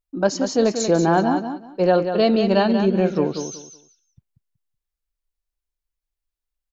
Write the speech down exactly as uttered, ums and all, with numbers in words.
Va ser seleccionada per al Premi Gran Llibre Rus.